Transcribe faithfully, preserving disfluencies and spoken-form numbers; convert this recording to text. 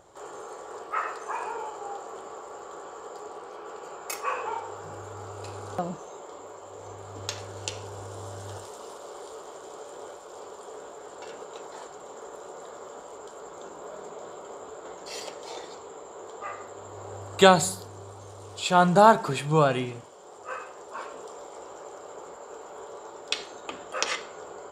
क्या शानदार खुशबू आ रही है।